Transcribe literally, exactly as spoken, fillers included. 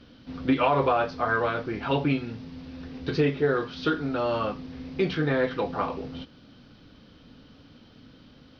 the Autobots are ironically helping to take care of certain uh, international problems.